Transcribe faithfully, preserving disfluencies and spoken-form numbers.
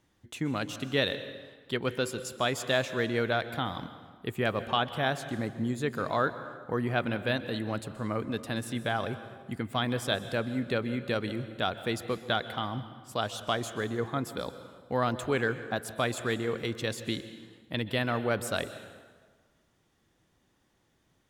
Too much to get it. Get with us at spice dash radio dot com. If you have a podcast, you make music or art, or you have an event that you want to promote in the Tennessee Valley, you can find us at w w w dot facebook dot com slash spice radio huntsville or on Twitter at spice radio h s v. And again, our website,